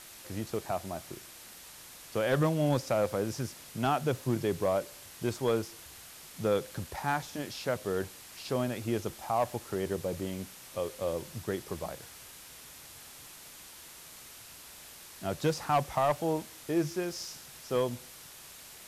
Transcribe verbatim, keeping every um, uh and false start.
because you took half of my food. So everyone was satisfied. This is not the food they brought. This was the compassionate shepherd showing that he is a powerful creator by being a, a great provider. Now, just how powerful is this? So